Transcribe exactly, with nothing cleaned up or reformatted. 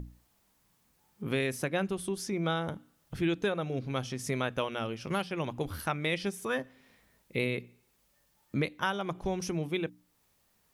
וסגן טוסו סיימה אפילו יותר נמוך ממה שסיימה את העונה הראשונה שלו, מקום חמש עשרה, מעל המקום שמוביל